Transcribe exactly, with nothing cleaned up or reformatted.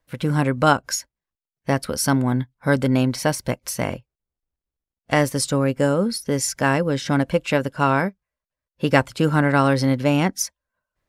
for two hundred bucks. That's what someone heard the named suspect say. As the story goes, this guy was shown a picture of the car. He got the two hundred dollars in advance.